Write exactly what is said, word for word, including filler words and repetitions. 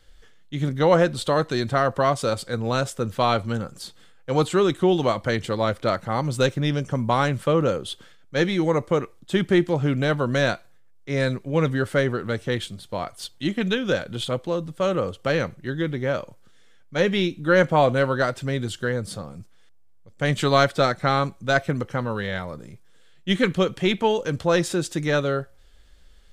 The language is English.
You can go ahead and start the entire process in less than five minutes. And what's really cool about paint your life dot com is they can even combine photos. Maybe you want to put two people who never met in one of your favorite vacation spots. You can do that. Just upload the photos. Bam, you're good to go. Maybe grandpa never got to meet his grandson. With paint your life dot com, that can become a reality. You can put people and places together